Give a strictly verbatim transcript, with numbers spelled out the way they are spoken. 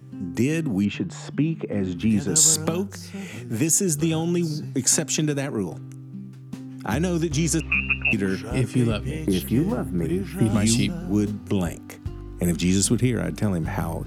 did, we should speak as Jesus spoke. This is the only exception to that rule. I know that Jesus, Peter, if you love me, if you love me, feed my sheep, would blank. And if Jesus would hear, I'd tell him how